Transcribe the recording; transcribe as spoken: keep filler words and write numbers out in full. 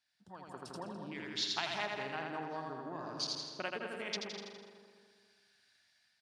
For twenty years, I had been, I no longer was, but I've been a financial...